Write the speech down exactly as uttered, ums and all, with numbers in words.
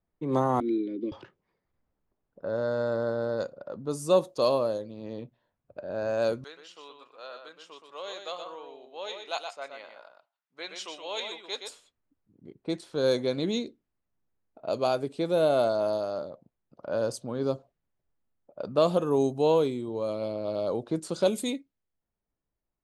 مع الضهر. آآ بالضبط آه، يعني آآ بنش ودر آآ بنش وتراي، ضهر وباي لأ ثانية، بنش وباي وكتف، كتف جانبي، آآ بعد كده آآ اسمه إيه ده، ضهر وباي و وكتف خلفي.